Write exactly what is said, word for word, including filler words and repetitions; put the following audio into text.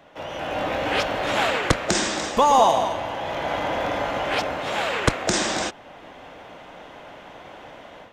Ball.